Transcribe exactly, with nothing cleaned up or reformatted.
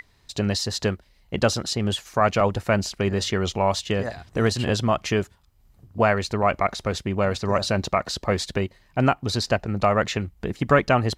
in this system. It doesn't seem as fragile defensively yeah. this year as last year. Yeah, there isn't true. as much of where is the right back supposed to be, where is the right yeah. centre back supposed to be, and that was a step in the direction. But if you break down his